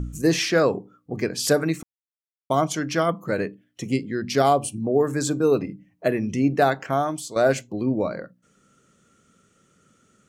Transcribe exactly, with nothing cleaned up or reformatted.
This show will get a seventy-five dollars sponsored job credit to get your jobs more visibility at Indeed.com slash Blue Wire.